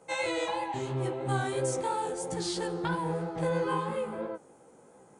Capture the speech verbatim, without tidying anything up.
You're buying stars to shut out the light.